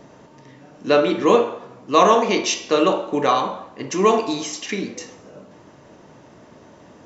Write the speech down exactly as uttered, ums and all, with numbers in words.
Lermit Road, Lorong H Telok Kurau and Jurong East Street.